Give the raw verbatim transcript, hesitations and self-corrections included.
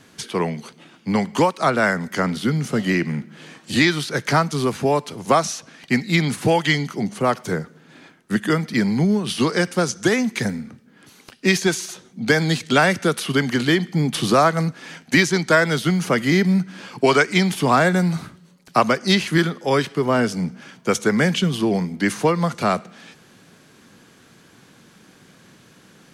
Nur Gott allein kann Sünden vergeben. Jesus erkannte sofort, was in ihnen vorging und fragte, wie könnt ihr nur so etwas denken? Ist es denn nicht leichter, zu dem Gelähmten zu sagen, dir sind deine Sünden vergeben, oder ihn zu heilen? Aber ich will euch beweisen, dass der Menschensohn die Vollmacht hat,